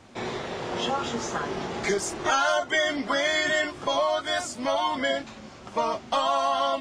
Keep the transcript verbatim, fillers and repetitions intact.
Cause I've been waiting for this moment for all